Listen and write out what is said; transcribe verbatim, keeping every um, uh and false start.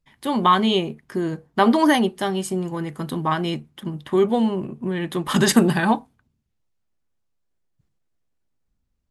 좀 많이 그 남동생 입장이신 거니까 좀 많이 좀 돌봄을 좀 받으셨나요?